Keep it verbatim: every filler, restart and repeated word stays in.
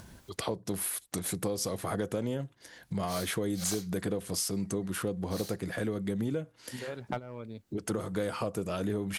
وتحطه في في طاسة أو في حاجة تانية، مع شوية زبدة كده وفصين توب وشوية بهاراتك الحلوة الجميلة. ده الحلاوة دي. وتروح جاي حاطط عليهم